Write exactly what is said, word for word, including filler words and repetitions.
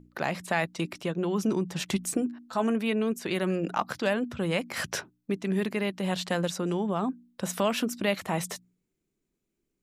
gleichzeitig Diagnosen unterstützen. Kommen wir nun zu Ihrem aktuellen Projekt mit dem Hörgerätehersteller Sonova. Das Forschungsprojekt heißt